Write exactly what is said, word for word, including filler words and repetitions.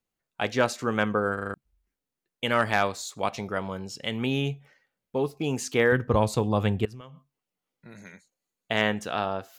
I just remember in our house watching Gremlins and me both being scared but also loving Gizmo. Mm-hmm. And uh,